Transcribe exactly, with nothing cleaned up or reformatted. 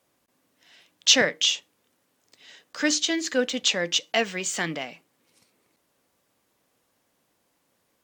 Church. Christians go to church every Sunday.